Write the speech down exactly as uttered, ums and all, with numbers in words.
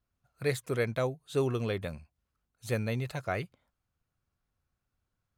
रेस्टुरेन्टआव जौ लोंलायदों, जेन्नायनि थाखाय